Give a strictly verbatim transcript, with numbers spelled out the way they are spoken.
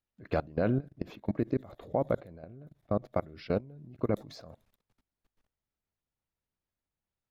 Le cardinal les fit compléter par trois bacchanales peintes par le jeune Nicolas Poussin.